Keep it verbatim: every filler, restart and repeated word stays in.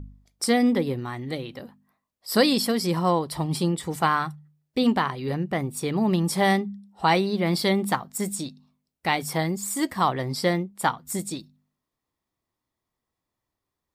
真的也蛮累的，所以休息后重新出发，并把原本节目名称怀疑人生找自己改成思考人生找自己。